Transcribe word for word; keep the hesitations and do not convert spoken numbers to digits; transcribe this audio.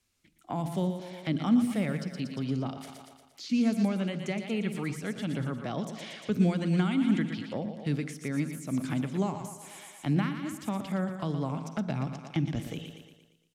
Awful and unfair to people you love. She has more than a decade of research under her belt with more than nine hundred people who've experienced some kind of loss, and that has taught her a lot about empathy.